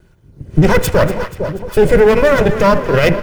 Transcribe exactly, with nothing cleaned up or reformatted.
You hotspot. So if you remember on the top right